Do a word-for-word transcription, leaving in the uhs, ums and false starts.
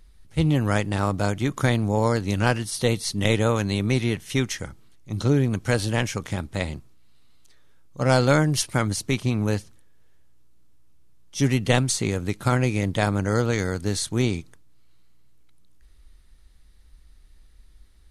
Opinion right now about Ukraine war, the United States, NATO, and the immediate future, including the presidential campaign. What I learned from speaking with Judy Dempsey of the Carnegie Endowment earlier this week